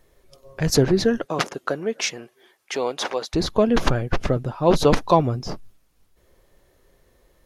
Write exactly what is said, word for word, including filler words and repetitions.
As a result of the conviction, Jones was disqualified from the House of Commons.